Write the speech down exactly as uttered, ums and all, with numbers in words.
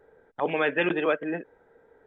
هم ما زالوا دلوقتي